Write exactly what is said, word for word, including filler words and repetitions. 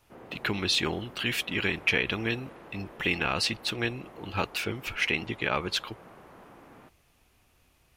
Die Kommission trifft ihre Entscheidungen in Plenarsitzungen und hat fünf ständige Arbeitsgruppen.